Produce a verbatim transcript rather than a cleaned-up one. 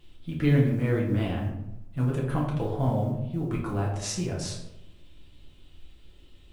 He being a married man, and with a comfortable home, he will be glad to see us.